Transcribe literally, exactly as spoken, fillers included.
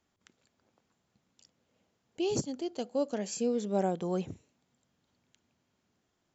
песня ты такой красивый с бородой